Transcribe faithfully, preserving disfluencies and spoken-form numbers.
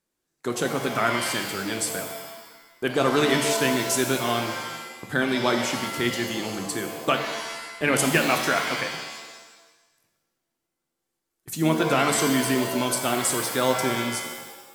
Go check out the Dino Center in Innisfail. They've got a really interesting exhibit on apparently why you should be K J V only too. But anyways, I'm getting off track, okay. If you want the dinosaur museum with the most dinosaur skeletons,